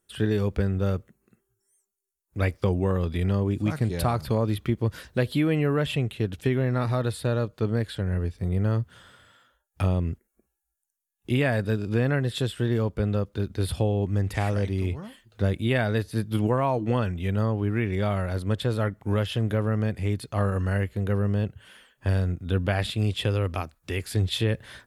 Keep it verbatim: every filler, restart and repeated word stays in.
It's really opened up like the world, you know. We Fuck we can yeah. talk to all these people, like you and your Russian kid, figuring out how to set up the mixer and everything, you know. Um, yeah, the the internet's just really opened up the, this whole mentality. Like, yeah, it's, it, we're all one, you know. We really are. As much as our Russian government hates our American government, and they're bashing each other about dicks and shit,